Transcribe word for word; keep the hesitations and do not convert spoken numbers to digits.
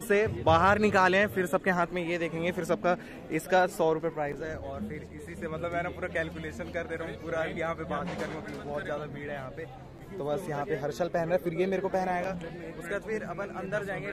से बाहर निकाले फिर सबके हाथ में ये देखेंगे, फिर सबका इसका सौ रुपये प्राइस है। और फिर इसी से मतलब मैं ना पूरा कैलकुलेशन कर दे रहा हूँ पूरा यहाँ पे बात नहीं करूँगा, बहुत ज़्यादा भीड़ है यहाँ पे। तो बस यहाँ पे हर्षल पहन रहा है, फिर ये मेरे को पहनाएगा, उसके बाद फिर अपन अंदर जाएंगे।